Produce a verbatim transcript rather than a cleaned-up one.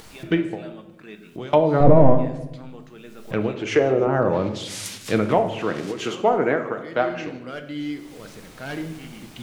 people, we all got on and went to Shannon, Ireland in a Gulfstream, which is quite an aircraft, actually.